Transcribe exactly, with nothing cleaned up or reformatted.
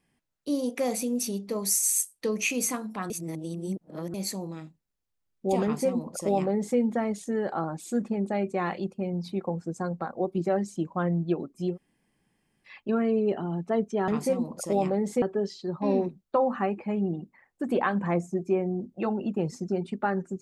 一个星期都是都去上班，你能你你能接受吗？我们现就好像我这样。我们现在是呃四天在家，一天去公司上班。我比较喜欢有机会，因为呃在家现好像我这样。我们现在的时候嗯。都还可以自己安排时间，用一点时间去办自己